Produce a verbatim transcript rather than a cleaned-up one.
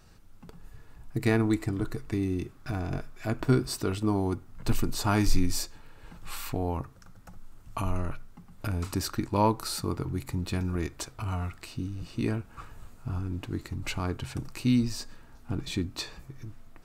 Again, we can look at the uh, outputs. There's no different sizes for our uh, discrete logs, so that we can generate our key here, and we can try different keys, and it should